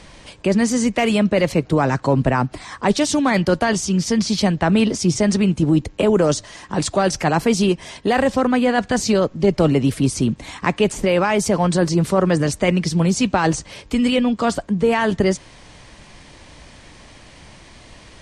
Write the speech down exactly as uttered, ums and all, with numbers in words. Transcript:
que es necessitarien per efectuar la compra. Això suma en total cinc-cents seixanta mil sis-cents vint-i-vuit euros, als quals cal afegir la reforma i adaptació de tot l'edifici. Aquests treballs, segons els informes dels tècnics municipals, tindrien un cost d'altres